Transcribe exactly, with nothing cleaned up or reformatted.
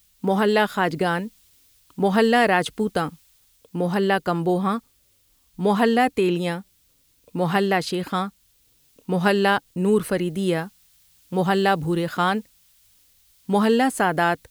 محلہ خواجگان، محلہ راجپوتاں، محلہ کمبوہاں، محلہ تیلیاں، محلہ شیخاں، محلہ نور فریدیہ، محلہ بھورے خان، محلہ سادات